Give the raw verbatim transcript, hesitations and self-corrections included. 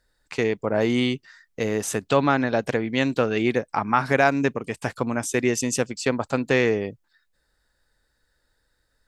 que por ahí eh, se toman el atrevimiento de ir a más grande, porque esta es como una serie de ciencia ficción bastante